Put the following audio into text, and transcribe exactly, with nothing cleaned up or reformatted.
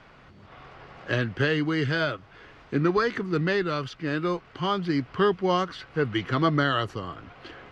And pay we have. In the wake of the Madoff scandal, Ponzi perp walks have become a marathon.